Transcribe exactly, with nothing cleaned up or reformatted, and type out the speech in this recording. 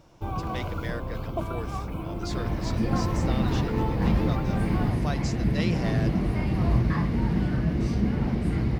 to make America come forth on this earth. It's, it's astonishing when you think about the fights that they had.